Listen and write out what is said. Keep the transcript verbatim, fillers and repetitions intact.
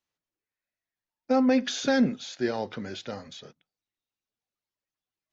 "That makes sense," the alchemist answered.